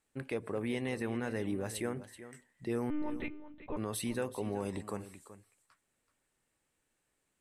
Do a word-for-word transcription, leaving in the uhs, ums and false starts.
que proviene de una derivación de un monte conocido como Helicón.